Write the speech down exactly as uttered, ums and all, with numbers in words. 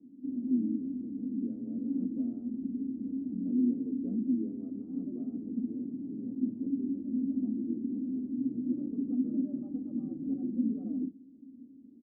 yang warna apa, kalau yang logam yang warna apa, maksudnya punya sesuatu waktu.